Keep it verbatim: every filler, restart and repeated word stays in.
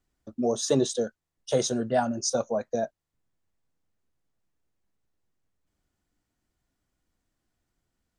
more sinister, chasing her down and stuff like that.